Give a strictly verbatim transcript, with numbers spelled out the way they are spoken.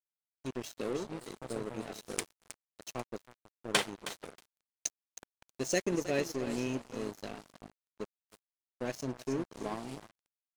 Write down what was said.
heater stove. It's over heater stove. A chocolate water heater stove. The second device we'll need is uh, the fluorescent tube, long